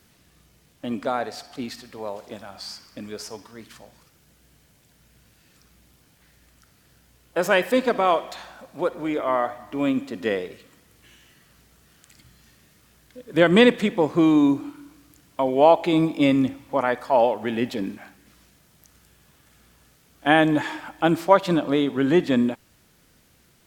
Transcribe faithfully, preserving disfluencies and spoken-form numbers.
And God is pleased to dwell in us, and we are so grateful. As I think about what we are doing today, there are many people who are walking in what I call religion. And unfortunately, religion